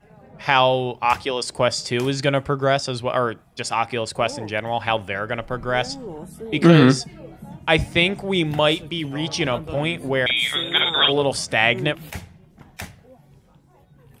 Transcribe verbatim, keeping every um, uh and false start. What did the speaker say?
how Oculus Quest two is going to progress as well, or just Oculus Quest in general, how they're going to progress. Because mm-hmm. I think we might be reaching a point where we're a little stagnant.